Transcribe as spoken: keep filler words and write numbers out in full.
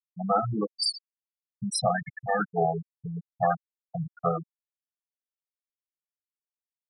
A man looks inside a car door in the park on the curb.